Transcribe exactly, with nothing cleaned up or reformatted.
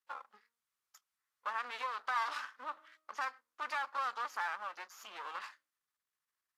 呃，我还没有到，我才不知道过了多少，然后我就汽油了。